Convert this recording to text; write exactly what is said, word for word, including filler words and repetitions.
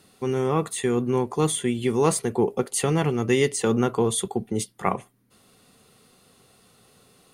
Червоною акцією одного класу її власнику-акціонеру надається однакова сукупність прав.